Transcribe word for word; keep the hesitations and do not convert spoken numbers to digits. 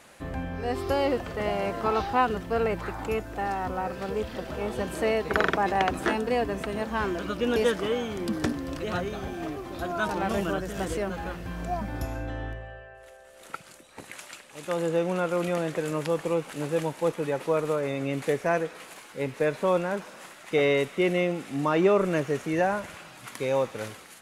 Estoy este, colocando pues, la etiqueta al arbolito que es el cedro para el sembrío del señor Hammer. Esto tiene que ser ahí, es ahí, para la reforestación. Entonces, en una reunión entre nosotros nos hemos puesto de acuerdo en empezar en personas que tienen mayor necesidad que otras.